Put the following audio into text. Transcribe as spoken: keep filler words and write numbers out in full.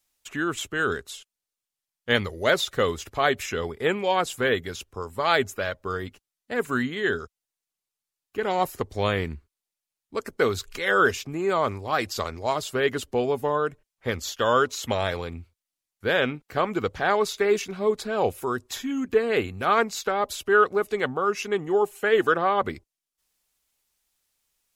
Obscure spirits. And the West Coast Pipe Show in Las Vegas provides that break every year. Get off the plane. Look at those garish neon lights on Las Vegas Boulevard and start smiling. Then come to the Palace Station Hotel for a two-day non-stop spirit-lifting immersion in your favorite hobby.